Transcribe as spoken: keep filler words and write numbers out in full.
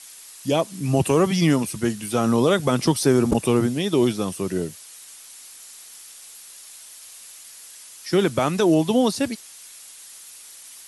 Ya motora biniyor musun peki düzenli olarak? Ben çok severim motora binmeyi de o yüzden soruyorum. Şöyle ben de oldum ama hep